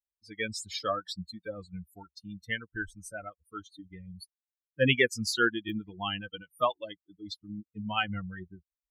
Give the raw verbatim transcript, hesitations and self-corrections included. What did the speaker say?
was against the Sharks in two thousand fourteen. Tanner Pearson sat out the first two games. Then he gets inserted into the lineup, and it felt like, at least from, in my memory, that